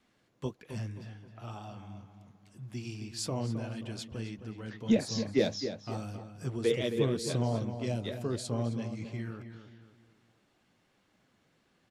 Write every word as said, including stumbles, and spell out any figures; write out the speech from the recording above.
booked end. Um, the song that I just played, the Red Bull yes, song. Yes, yes, yes. Uh, it was the, the first song. song. Yeah, the yeah, first yeah, song, song that you hear